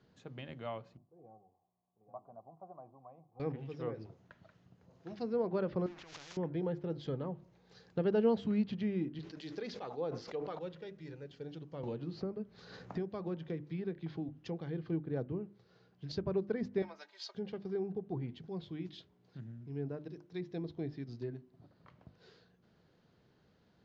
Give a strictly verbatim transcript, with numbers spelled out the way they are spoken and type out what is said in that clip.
Isso é bem legal, assim. Legal, bacana. Vamos fazer mais uma aí? Vamos, vamos fazer mais uma. Vamos fazer uma agora falando de uma bem mais tradicional. Na verdade é uma suíte de, de, de três pagodes, que é o pagode caipira, né? Diferente do pagode do samba. Tem o pagode caipira, que foi, o Tião Carreiro foi o criador. A gente separou três temas aqui, só que a gente vai fazer um popurrí, tipo uma suíte. Uhum. Emendar três temas conhecidos dele.